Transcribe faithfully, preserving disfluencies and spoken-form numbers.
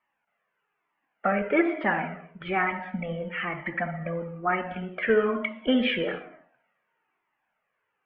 By this time, Jan's name had become known widely throughout Asia.